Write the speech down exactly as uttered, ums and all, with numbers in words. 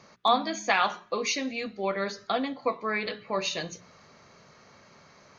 On the south, Ocean View borders unincorporated portions